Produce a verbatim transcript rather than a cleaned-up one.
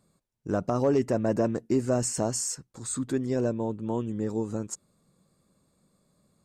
La parole est à Madame Eva Sas, pour soutenir l'amendement numéro vingt-cinq.